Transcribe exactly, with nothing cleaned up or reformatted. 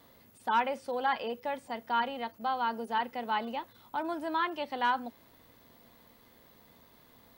साढ़े सोलह एकड़ सरकारी रकबा वागुजार करवा लिया और मुलजिमान के खिलाफ